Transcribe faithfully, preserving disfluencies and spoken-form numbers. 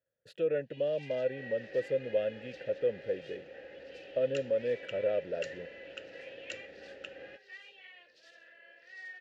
રેસ્ટોરન્ટમાં મારી મનપસંદ વાનગી ખતમ થઈ ગઈ અને મને ખરાબ લાગ્યું.